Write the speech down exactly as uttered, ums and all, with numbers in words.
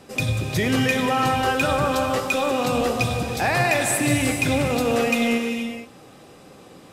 दिल वालों को ऐसी कोई